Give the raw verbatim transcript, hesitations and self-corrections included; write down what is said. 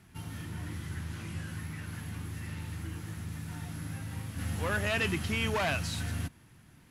We're headed to Key West.